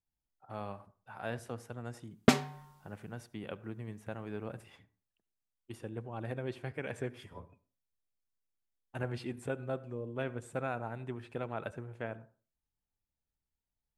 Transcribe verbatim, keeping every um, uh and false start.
اه لسه، بس انا ناسي. انا في ناس بيقابلوني من ثانوي دلوقتي بيسلموا على هنا، مش فاكر اساميهم. انا مش انسان ندل والله، بس انا انا عندي مشكله مع الاسامي فعلا.